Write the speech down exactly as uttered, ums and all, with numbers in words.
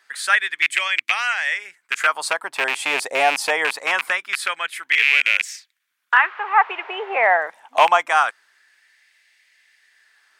Excited to be joined by the travel secretary. She is Anne Sayers. Anne, thank you so much for being with us. I'm so happy to be here. Oh my God.